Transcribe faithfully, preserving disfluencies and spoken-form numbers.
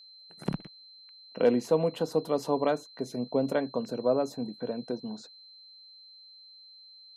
Realizó muchas otras obras que se encuentran conservadas en diferentes museos.